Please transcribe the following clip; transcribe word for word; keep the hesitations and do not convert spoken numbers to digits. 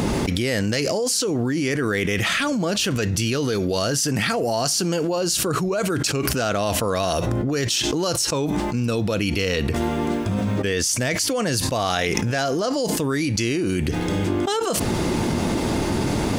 Again, they also reiterated how much of a deal it was and how awesome it was for whoever took that offer up, which let's hope nobody did. This next one is by that level three dude. I have a